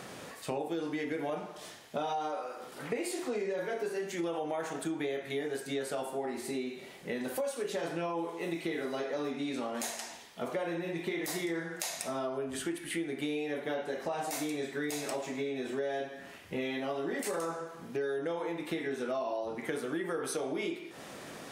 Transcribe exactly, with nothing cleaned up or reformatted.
So hopefully it'll be a good one. Uh, basically, I've got this entry-level Marshall tube amp here, this D S L forty C, and the foot switch has no indicator like L E Ds on it. I've got an indicator here. Uh, when you switch between the gain, I've got the classic gain is green, ultra gain is red, and on the reverb, there are no indicators at all. Because the reverb is so weak,